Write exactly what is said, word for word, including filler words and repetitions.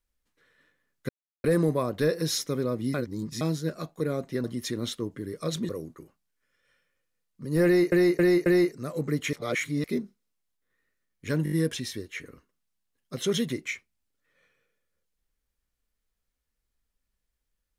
Krémová D S stavila výherní záze, akorát jen mladíci nastoupili a zmizeli proudu. Měli ry, ry, ry na obličeji flášky. Janvier přisvědčil. A co řidič?